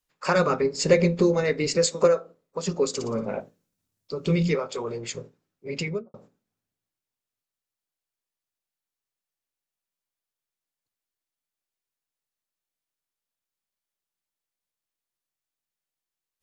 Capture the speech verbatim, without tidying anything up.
খারাপ ভাবে, সেটা কিন্তু মানে বিশ্লেষণ করা প্রচুর কষ্টকর হয়ে দাঁড়ায়। তো তুমি কি ভাবছো বলে এই বিষয়ে, তুমি ঠিক বলো?